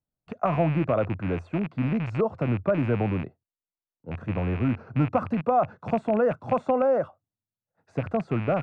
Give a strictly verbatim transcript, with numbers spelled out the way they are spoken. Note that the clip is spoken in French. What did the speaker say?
harangués par la population qui l'exhorte à ne pas les abandonner. On crie dans les rues « Ne partez pas, crosse en l'air, crosse en l'air !» Certains soldats